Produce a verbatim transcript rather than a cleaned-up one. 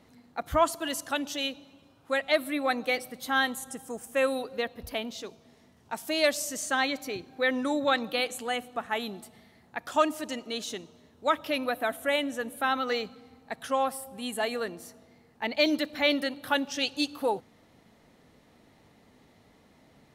a prosperous country where everyone gets the chance to fulfil their potential, a fair society where no one gets left behind, a confident nation working with our friends and family across these islands, an independent country equal